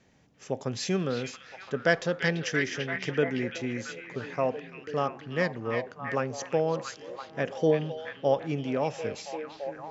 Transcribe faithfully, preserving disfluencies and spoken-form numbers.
For consumers, the better penetration capabilities could help plug network blind spots at home or in the office.